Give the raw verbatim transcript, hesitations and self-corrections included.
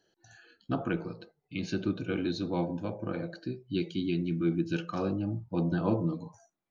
Наприклад, інститут реалізував два проекти, які є ніби віддзеркаленням одне одного.